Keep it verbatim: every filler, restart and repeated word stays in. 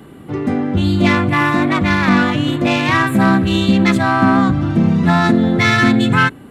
嫌がらないで遊びましょう。どんなに